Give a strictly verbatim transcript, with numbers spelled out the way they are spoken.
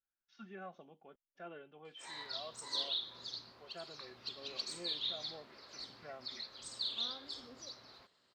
世界上什么国家的人都会去，然后什么国家的美食都有，因为像莫比就是这样子。啊，那个不是